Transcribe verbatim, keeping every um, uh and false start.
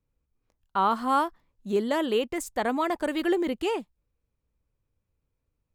ஆஹா! எல்லா லேட்டஸ்ட் தரமான கருவிகளும் இருக்கே!